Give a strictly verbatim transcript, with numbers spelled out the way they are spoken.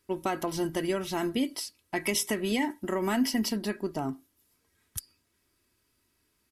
Desenvolupat als anteriors àmbits, aquesta via roman sense executar.